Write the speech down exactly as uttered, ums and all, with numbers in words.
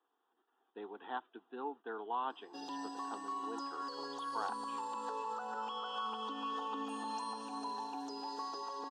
They would have to build their lodgings for the coming winter from scratch.